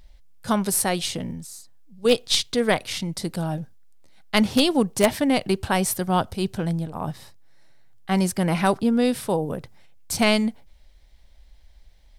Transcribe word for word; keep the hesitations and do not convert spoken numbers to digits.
conversations, which direction to go. And he will definitely place the right people in your life and is going to help you move forward. ten